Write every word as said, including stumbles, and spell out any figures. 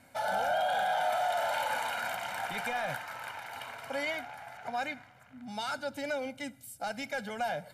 ये क्या है? अरे ये हमारी माँ जो थी ना, उनकी शादी का जोड़ा है।